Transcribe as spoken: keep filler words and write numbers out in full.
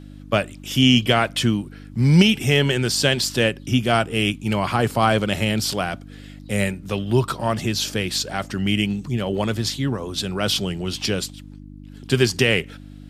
but he got to meet him in the sense that he got a, you know, a high five and a hand slap, and the look on his face after meeting, you know, one of his heroes in wrestling was just, to this day,